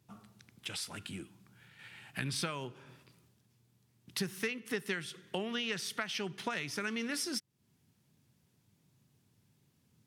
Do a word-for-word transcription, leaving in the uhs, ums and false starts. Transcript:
just like you. And so to think that there's only a special place, and I mean, this is